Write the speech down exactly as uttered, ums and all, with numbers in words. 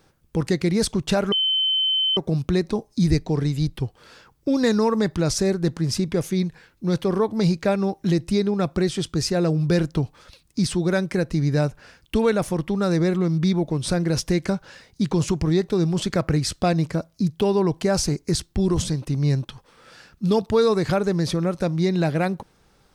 porque quería escucharlo completo y de corridito. Un enorme placer de principio a fin. Nuestro rock mexicano le tiene un aprecio especial a Humberto y su gran creatividad. Tuve la fortuna de verlo en vivo con Sangre Azteca y con su proyecto de música prehispánica, y todo lo que hace es puro sentimiento. No puedo dejar de mencionar también la gran